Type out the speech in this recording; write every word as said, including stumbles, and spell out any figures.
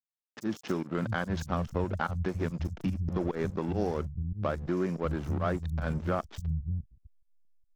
his children and his household after him to keep the way of the Lord by doing what is right and just.